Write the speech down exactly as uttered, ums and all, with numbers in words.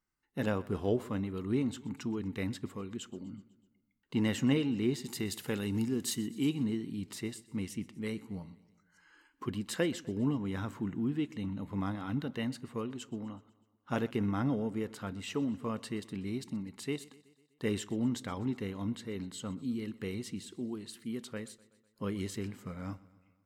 er der jo behov for en evalueringskultur i den danske folkeskole. De nationale læsetest falder imidlertid ikke ned i et testmæssigt vakuum. På de tre skoler, hvor jeg har fulgt udviklingen, og på mange andre danske folkeskoler, har der gennem mange år været tradition for at teste læsning med test, der i skolens dagligdag omtales som I L Basis O S fireogtres og S L fyrre.